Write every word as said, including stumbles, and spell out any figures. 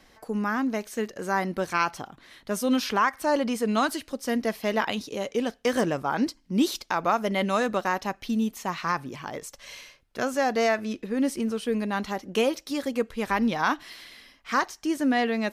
Koman wechselt seinen Berater. Das ist so eine Schlagzeile, die ist in neunzig Prozent der Fälle eigentlich eher irre- irrelevant. Nicht aber, wenn der neue Berater Pini Zahavi heißt. Das ist ja der, wie Hoeneß ihn so schön genannt hat, geldgierige Piranha. Hat diese Meldung jetzt